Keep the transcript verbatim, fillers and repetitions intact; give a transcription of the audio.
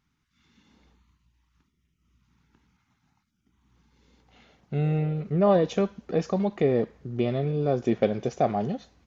Mm, no, de hecho es como que vienen los diferentes tamaños.